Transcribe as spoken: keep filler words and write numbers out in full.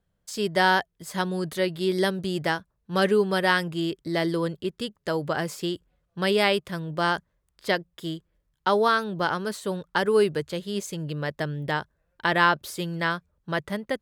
ꯁꯤꯗ ꯁꯃꯨꯗ꯭ꯔꯒꯤ ꯂꯝꯕꯤꯗ ꯃꯔꯨ ꯃꯔꯥꯡꯒꯤ ꯂꯂꯣꯟ ꯏꯇꯤꯛ ꯇꯧꯕ ꯑꯁꯤ ꯃꯌꯥꯏ ꯊꯪꯕ ꯆꯛꯀꯤ ꯑꯋꯥꯡꯕ ꯑꯃꯁꯨꯡ ꯑꯔꯣꯏꯕ ꯆꯍꯤꯁꯤꯡꯒꯤ ꯃꯇꯝꯗ ꯑꯔꯥꯕꯁꯤꯡꯅ ꯃꯊꯟꯇ